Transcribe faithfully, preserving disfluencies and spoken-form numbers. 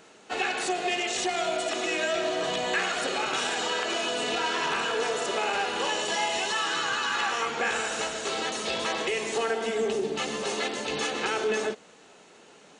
Got so many shows to do. I'll survive. I will survive. I'm back in front of you. I've never